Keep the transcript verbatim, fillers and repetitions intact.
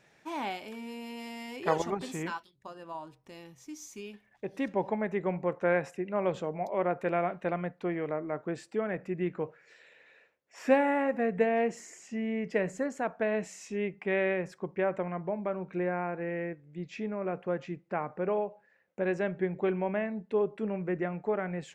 Eh, eh, io ci ho Cavolo, sì. pensato un po' di volte. Sì, sì. E tipo come ti comporteresti? Non lo so, mo ora te la, te la metto io la, la questione e ti dico, se vedessi, cioè se sapessi che è scoppiata una bomba nucleare vicino alla tua città, però per esempio in quel momento tu non vedi ancora nessuno,